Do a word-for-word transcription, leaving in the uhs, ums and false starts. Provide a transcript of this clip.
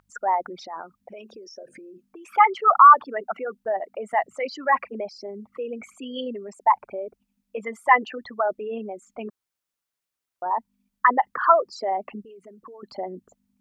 squared Michelle. Thank you, Sophie. The central argument of your book is that social recognition, feeling seen and respected, is as central to well-being as things were, and that culture can be as important.